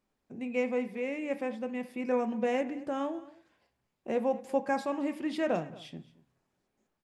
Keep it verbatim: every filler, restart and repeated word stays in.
Ninguém vai ver e é festa da minha filha, ela não bebe, então eu vou focar só no refrigerante.